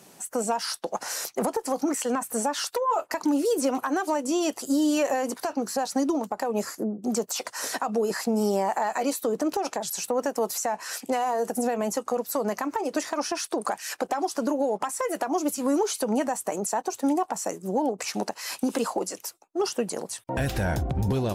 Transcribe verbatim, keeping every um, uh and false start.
За что? Вот эта вот мысль «нас-то за что», как мы видим, она владеет и депутатам Государственной Думы, пока у них деточек обоих не арестуют. Им тоже кажется, что вот эта вот вся так называемая антикоррупционная кампания – это очень хорошая штука, потому что другого посадят, а может быть его имущество мне достанется. А то, что меня посадят, в голову почему-то не приходит. Ну, что делать? Это было